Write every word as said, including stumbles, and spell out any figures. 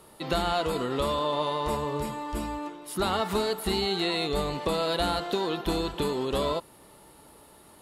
darurilor, slavă ție, Împăratul tuturor.